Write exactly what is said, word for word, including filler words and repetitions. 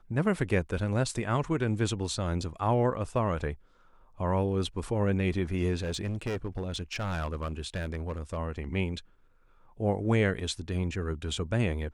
Never forget that unless the outward and visible signs of our authority are always before a native, he is as incapable as a child of understanding what authority means, or where is the danger of disobeying it.